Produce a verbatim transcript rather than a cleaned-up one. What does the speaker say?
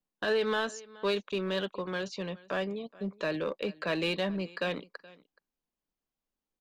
Además, fue el primer comercio en España que instaló escaleras mecánicas.